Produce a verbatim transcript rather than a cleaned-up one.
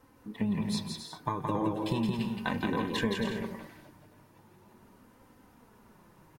Dreams about the old king and the old treasure.